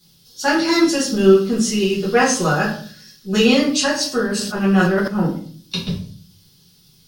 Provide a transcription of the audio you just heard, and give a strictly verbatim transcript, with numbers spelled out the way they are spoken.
Sometimes this move can see the wrestler land chest first on another opponent.